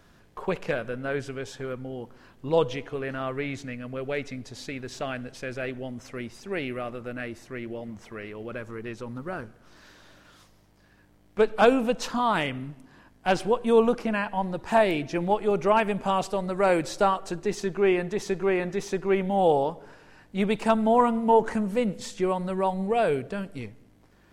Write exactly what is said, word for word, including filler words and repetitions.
quicker than those of us who are more logical in our reasoning, and we're waiting to see the sign that says A one three three rather than A three one three or whatever it is on the road. But over time, as what you're looking at on the page and what you're driving past on the road start to disagree and disagree and disagree more, you become more and more convinced you're on the wrong road, don't you?